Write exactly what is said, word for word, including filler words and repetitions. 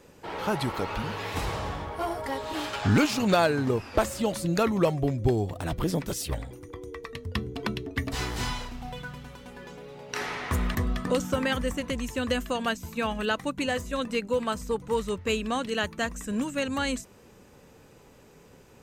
Radio Kapi. Le journal Patience Ngaloula Mbombo à la présentation. Au sommaire de cette édition d'information, la population de Goma s'oppose au paiement de la taxe nouvellement instaurée.